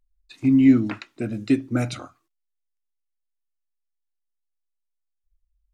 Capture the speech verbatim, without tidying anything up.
He knew that it did matter.